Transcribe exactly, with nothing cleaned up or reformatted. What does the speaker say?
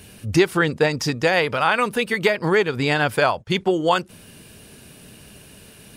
different than today, but I don't think you're getting rid of the N F L. People want